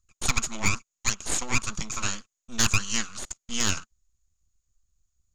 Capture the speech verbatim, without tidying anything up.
so much more, like, swords and things that I never used. Yeah.